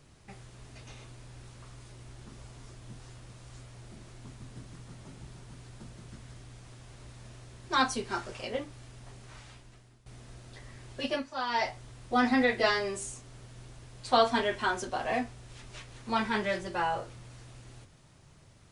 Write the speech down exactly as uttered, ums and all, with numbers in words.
Not too complicated. We can plot one hundred guns, twelve hundred pounds of butter. one hundred is about